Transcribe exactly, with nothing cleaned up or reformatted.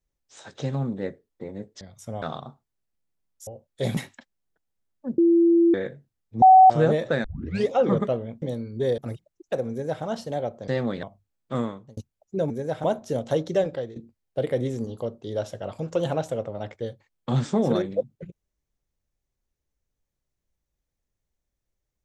酒飲んでってめっちゃ、その、え、それやったやん。あるよ、多分。面で、あの、でも全然話してなかったでもいいな。うん。でも全然、マッチの待機段階で誰かディズニー行こうって言い出したから、本当に話したことがなくて。あ、そうなんや。